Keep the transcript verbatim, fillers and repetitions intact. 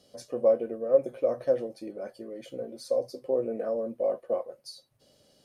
has provided around-the-clock casualty evacuation and assault support in Al Anbar province.